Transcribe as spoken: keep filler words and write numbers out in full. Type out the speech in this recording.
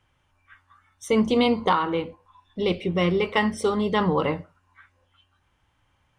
Sentimentale, le più belle canzoni d'amore.